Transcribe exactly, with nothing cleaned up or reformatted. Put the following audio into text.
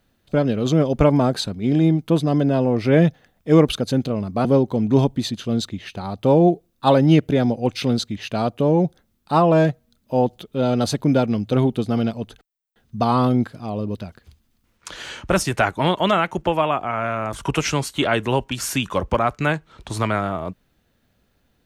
Správne rozumiem, oprav ma, ak sa mýlim, to znamenalo, že Európska centrálna banka veľkom dlhopisy členských štátov, ale nie priamo od členských štátov, ale od, na sekundárnom trhu, to znamená od bank alebo tak. Presne tak. Ona nakupovala v skutočnosti aj dlhopisy korporátne, to znamená